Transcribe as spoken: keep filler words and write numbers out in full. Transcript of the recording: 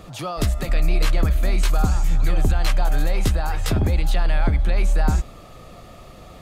Drugs, think I need to get my face back. New design, I got a lace that. Made in China, I replace that.